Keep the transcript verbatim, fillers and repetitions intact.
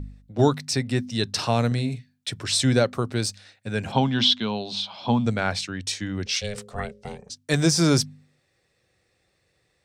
work to get the autonomy to pursue that purpose, and then hone your skills, hone the mastery to achieve great things. And this is